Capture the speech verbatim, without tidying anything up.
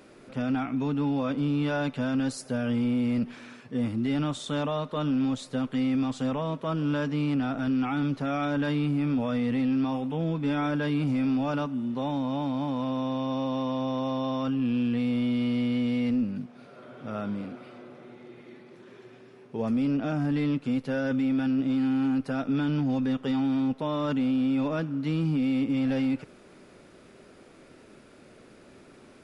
نعبد وإياك نستعين اهدنا الصراط المستقيم صراط الذين أنعمت عليهم غير المغضوب عليهم ولا الضالين آمين. ومن أهل الكتاب من إن تأمنه بقنطار يؤديه إليك